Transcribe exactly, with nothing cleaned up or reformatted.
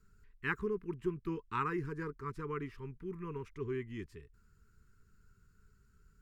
এখনো পর্যন্ত আড়াই হাজার কাঁচাবাড়ি সম্পূর্ণ নষ্ট হয়ে গিয়েছে।